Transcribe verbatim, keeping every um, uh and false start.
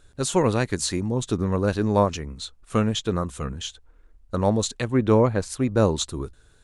As far as I could see, most of them are let in lodgings, furnished and unfurnished, and almost every door has three bells to it.